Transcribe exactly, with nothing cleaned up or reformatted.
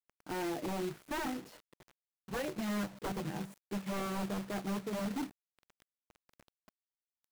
Uh, in front, right now, is a mess because I've got nothing.